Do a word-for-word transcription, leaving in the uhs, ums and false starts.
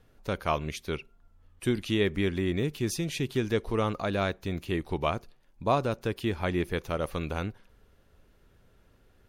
ta kalmıştır. Türkiye Birliği'ni kesin şekilde kuran Alaaddin Keykubat, Bağdat'taki halife tarafından